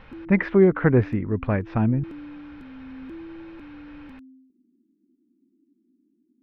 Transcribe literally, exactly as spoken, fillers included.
"Thanks for your courtesy," replied Simon.